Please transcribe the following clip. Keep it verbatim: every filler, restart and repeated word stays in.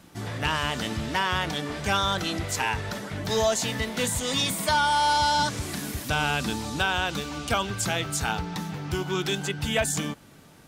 나는 나는 견인차 무엇이든 들 수 있어. 나는 나는 경찰차 누구든지 피할 수.